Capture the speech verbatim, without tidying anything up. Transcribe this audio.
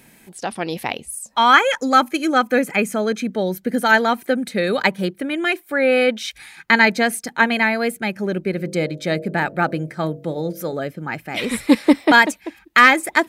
stuff on your face. I love that you love those Aceology balls because I love them too. I keep them in my fridge and I just, I mean, I always make a little bit of a dirty joke about rubbing cold balls all over my face. But as a